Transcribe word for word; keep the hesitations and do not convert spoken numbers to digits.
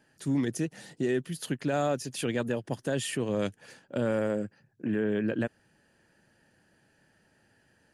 tout, mais tu sais, il y avait plus ce truc-là. Tu sais, tu regardes des reportages sur euh, euh, le, la, la